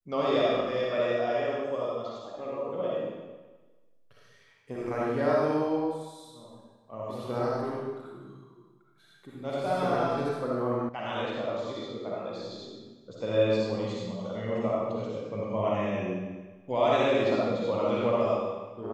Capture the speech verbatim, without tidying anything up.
No, y aparte, Valladolid, ¿hay algún jugador más español, no? Creo ahí. En Rayados No. A lo mejor está, creo, son. creo No que se llama está español. Canales, claro, sí, Sergio Canales, sí, sí. Este es buenísimo. O sea, a mí me gustaba mucho este, cuando jugaban el. Jugaba en el Betis antes, con Andrés Guardado.